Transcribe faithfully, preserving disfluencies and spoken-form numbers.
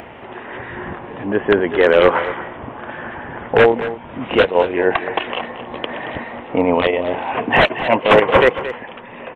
And this is a ghetto, old ghetto here. Anyway, uh, temporary fix.